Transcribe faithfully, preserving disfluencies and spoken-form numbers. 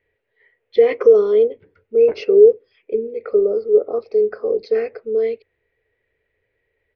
Jacqueline, Machel, and Nicholas were often called Jack, Mike,